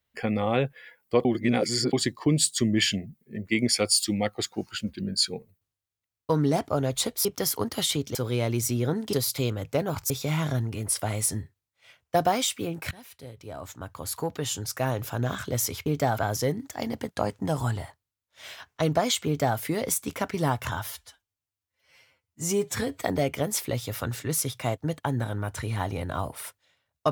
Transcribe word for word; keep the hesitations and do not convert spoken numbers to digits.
Kanal, dort wo genau, also es ist eine große Kunst zu mischen, im Gegensatz zu makroskopischen Dimensionen. Um Lab-on-a-Chips gibt es unterschiedlich zu realisieren, gibt Systeme dennoch solche Herangehensweisen. Dabei spielen Kräfte, die auf makroskopischen Skalen vernachlässigbar sind, eine bedeutende Rolle. Ein Beispiel dafür ist die Kapillarkraft. Sie tritt an der Grenzfläche von Flüssigkeit mit anderen Materialien auf.